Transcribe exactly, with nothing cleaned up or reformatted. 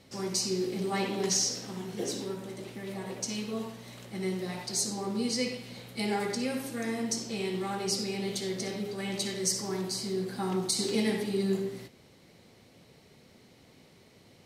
Going to enlighten us on his work with the periodic table, and then back to some more music. And our dear friend and Ronnie's manager, Debbie Blanchard, is going to come to interview